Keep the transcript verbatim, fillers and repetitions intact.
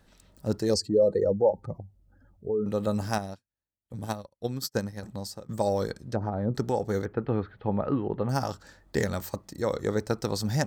Utan jag ska göra det jag är bra på. Och under den här, de här omständigheterna så var det här är jag inte bra på. Jag vet inte hur jag ska ta mig ur den här delen för att jag, jag vet inte vad som händer.